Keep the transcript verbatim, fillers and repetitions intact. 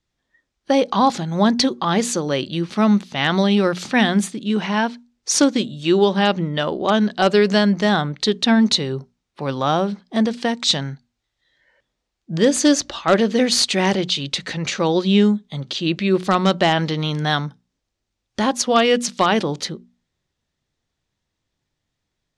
They often want to isolate you from family or friends that you have so that you will have no one other than them to turn to for love and affection. This is part of their strategy to control you and keep you from abandoning them. That's why it's vital to